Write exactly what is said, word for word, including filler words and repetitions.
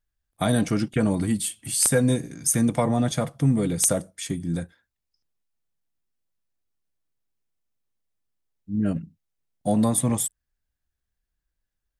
Aynen çocukken oldu. Hiç hiç sen de, senin de parmağına çarptım böyle sert bir şekilde. Bilmiyorum. Ondan sonra